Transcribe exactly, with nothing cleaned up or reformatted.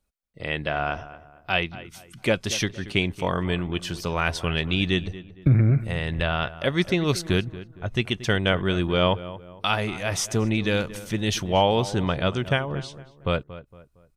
and uh, I got the sugarcane farming, which was the last one I needed, mm-hmm. and uh, everything looks good. I think it turned out really well. I, I still need to finish walls in my other towers, but